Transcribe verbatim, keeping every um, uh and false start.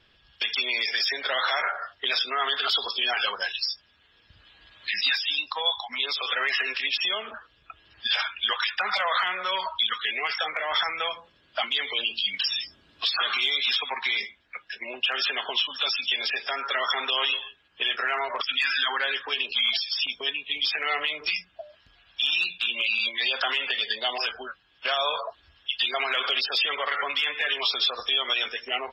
de quienes deseen trabajar en las, nuevamente en las oportunidades laborales. El día cinco comienza otra vez la inscripción. La, los que están trabajando y los que no están trabajando también pueden inscribirse. O sea que eso porque muchas veces nos consultan si quienes están trabajando hoy en el programa de oportunidades laborales pueden inscribirse. Sí, pueden inscribirse nuevamente y, y inmediatamente que tengamos depurado y tengamos la autorización correspondiente haremos el sorteo mediante plano